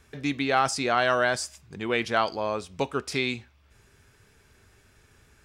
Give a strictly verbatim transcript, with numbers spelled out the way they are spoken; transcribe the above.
DiBiase, I R S, the New Age Outlaws, Booker T,